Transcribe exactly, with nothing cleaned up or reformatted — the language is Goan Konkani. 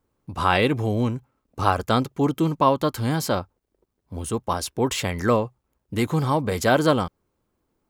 भायर भोंवून भारतांत परतून पावतां थंय आसां, म्हजो पासपोर्ट शेणलो देखून हांव बेजार जालां.